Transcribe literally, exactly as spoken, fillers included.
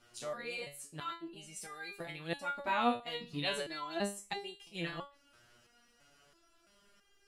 story. It's not an easy story for anyone to talk about, and he doesn't know us. I think, you know,